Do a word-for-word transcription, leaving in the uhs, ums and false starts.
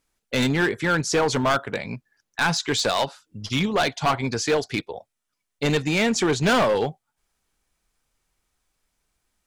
And you're, if you're in sales or marketing, ask yourself, do you like talking to salespeople? And if the answer is no,